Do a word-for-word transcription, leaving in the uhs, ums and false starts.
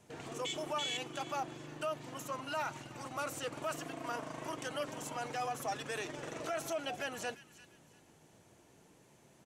Son pouvoir est incapable. Donc nous sommes là pour marcher pacifiquement pour que notre Ousmane Gawal soit libéré. Personne ne peut nous aider.